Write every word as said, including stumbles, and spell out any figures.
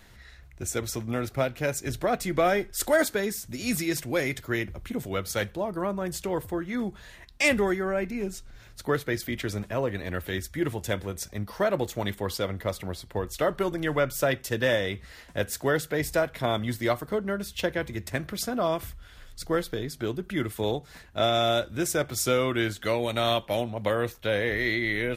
This episode of the Nerdist Podcast is brought to you by Squarespace, the easiest way to create a beautiful website, blog, or online store for you and or your ideas. Squarespace features an elegant interface, beautiful templates, incredible twenty-four seven customer support. Start building your website today at squarespace dot com. Use the offer code Nerdist at checkout to get ten percent off. Squarespace, build it beautiful. Uh, this episode is going up on my birthday.